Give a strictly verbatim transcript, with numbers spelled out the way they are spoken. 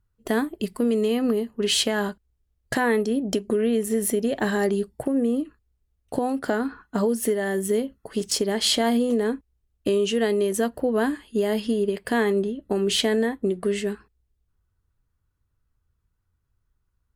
ikumi n'emwe buri shaaha kandi degrees ziri ahari ikumi konka ahu ziraze kuhikira shaaha ina enjura neeza kuba yahiire kandi omushana nigujwa.